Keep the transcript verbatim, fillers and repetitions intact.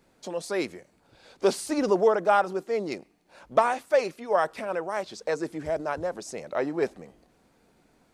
personal Savior. The seed of the Word of God is within you. By faith, you are accounted righteous as if you had not never sinned. Are you with me?